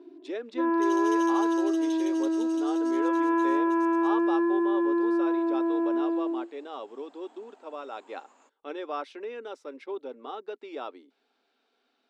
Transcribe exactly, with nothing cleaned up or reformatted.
જેમ જેમ તેઓએ આ છોડ વિશે વધુ જ્ઞાન મેળવ્યું તેમ આ પાકોમાં વધુ સારી જાતો બનાવવા માટેના અવરોધો દૂર થવા લાગ્યા અને વાર્ષ્ણેયના સંશોધનમાં ગતિ આવી.